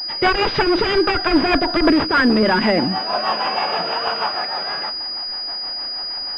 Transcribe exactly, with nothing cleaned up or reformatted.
तेरे शमशान का कब्जा तो कब्रिस्तान मेरा है।